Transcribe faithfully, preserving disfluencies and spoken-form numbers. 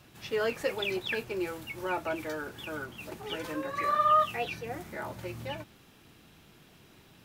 She likes it when you take and you rub under her, like right under here. Right here? Here, I'll take you.